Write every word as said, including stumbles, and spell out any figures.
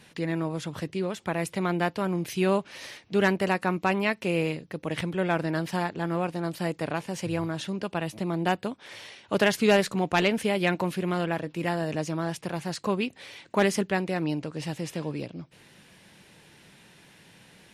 tiene nuevos objetivos. Para este mandato anunció durante la campaña que, que por ejemplo, la ordenanza, la nueva ordenanza de terrazas sería un asunto para este mandato. Otras ciudades como Palencia ya han confirmado la retirada de las llamadas terrazas COVID. ¿Cuál es el planteamiento que se hace este gobierno?